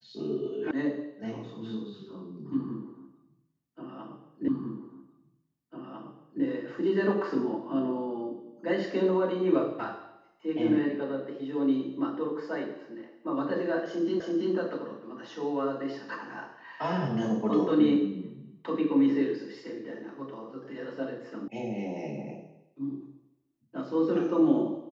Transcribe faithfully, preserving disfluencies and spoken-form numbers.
すね。ね。そうそうそうそう。うんうん。ああ、ね、うんうん。ああ、で、富士ゼロックスも、あの、外資系の割には、営業のやり方って非常に、まあ、泥臭いですね。まあ、私が新人、新人だった頃ってまだ昭和でしたから、ああ、なるほど。う本当にん。飛び込みセールスしてみたいなことをずっとやらされてたんで、ええうん、だからそうするとも